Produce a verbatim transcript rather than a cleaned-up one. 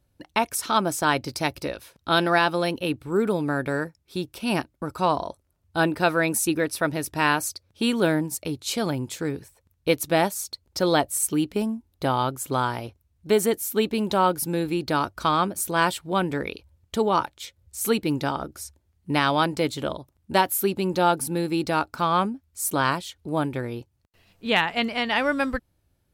Ex-homicide detective, unraveling a brutal murder he can't recall. Uncovering secrets from his past, he learns a chilling truth. It's best to let sleeping dogs lie. Visit sleepingdogsmovie.com slash Wondery to watch Sleeping Dogs, now on digital. That's sleepingdogsmovie.com slash Wondery. Yeah, and, and I remember